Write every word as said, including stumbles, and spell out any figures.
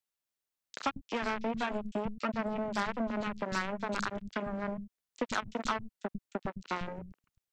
Trotz ihrer Rivalität unternehmen beide Männer gemeinsame Anstrengungen, sich auf den Aufzug zu befreien.